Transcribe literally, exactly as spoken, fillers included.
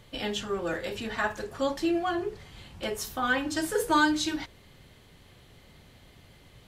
inch ruler. If you have the quilting one, it's fine, just as long as you